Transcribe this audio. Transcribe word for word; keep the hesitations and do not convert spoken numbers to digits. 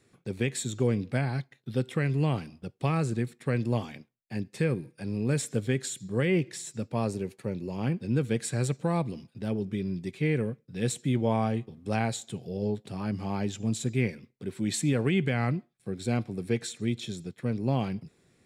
The V I X is going back to the trend line, the positive trend line. Until and unless the V I X breaks the positive trend line, then the V I X has a problem. That will be an indicator the S P Y will blast to all-time highs once again. But if we see a rebound, for example, the V I X reaches the trend line,